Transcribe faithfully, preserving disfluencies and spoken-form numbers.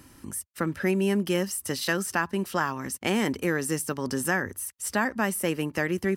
From premium gifts to show-stopping flowers and irresistible desserts, start by saving thirty-three